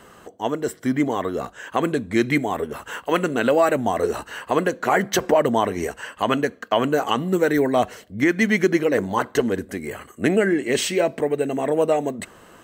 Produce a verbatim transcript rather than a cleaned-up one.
അവൻ്റെ സ്ഥിതി മാറുക, അവൻ്റെ ഗതി മാറുക, അവൻ്റെ നിലവാരം മാറുക, അവൻ്റെ കാഴ്ചപ്പാട് മാറുകയാണ്. അവൻ്റെ അവൻ്റെ അന്ന് വരെയുള്ള ഗതിവിഗതികളെ മാറ്റം വരുത്തുകയാണ്. നിങ്ങൾ യെശയ്യാ പ്രവചനം അറുപതാം അധ്യായം